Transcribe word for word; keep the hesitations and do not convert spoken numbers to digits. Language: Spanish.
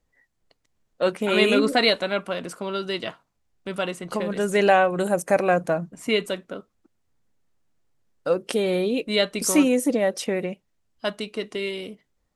Ok, A mí me gustaría tener poderes como los de ella. Me parecen como los chéveres. de la Bruja Escarlata. Sí, exacto. Ok, ¿Y a ti cómo, sí, sería chévere. a ti qué te